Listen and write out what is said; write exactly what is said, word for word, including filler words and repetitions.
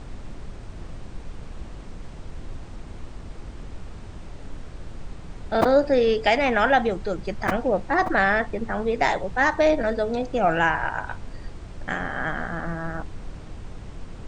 Ừ thì cái này nó là biểu tượng chiến thắng của Pháp mà, chiến thắng vĩ đại của Pháp ấy, nó giống như kiểu là à,